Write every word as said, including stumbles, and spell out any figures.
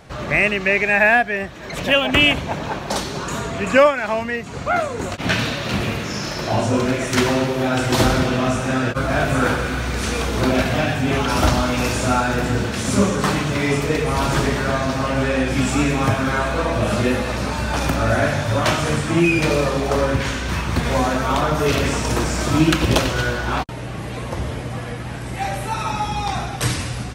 Andy making it happen. It's killing me. You're doing it, homie. Also makes the old guys around the Mustang forever. With a hefty amount on the inside. Super suitcase, big monster sticker on the front of it. If you see it lying around, don't touch it. Alright, Bronson Speed Award for our latest Speed Killer.